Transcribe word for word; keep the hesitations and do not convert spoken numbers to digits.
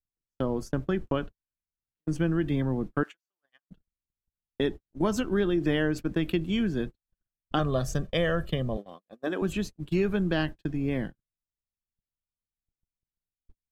So simply put, Kinsman Redeemer would purchase the land. It wasn't really theirs, but they could use it unless an heir came along. And then it was just given back to the heir.